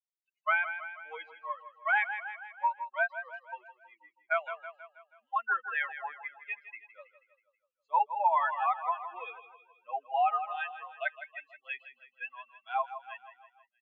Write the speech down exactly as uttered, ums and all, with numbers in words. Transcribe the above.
The traps and poison are attractive, while the rest are supposed to be repellent. Wonder if they are working against each other. So far, knock on wood, no water lines or electric installations have been on the mouse menu.